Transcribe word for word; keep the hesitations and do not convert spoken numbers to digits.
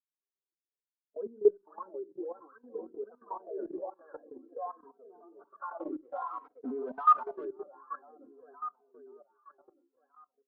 When you were born, were you born when you were born, or you were born when you were born, you were not free.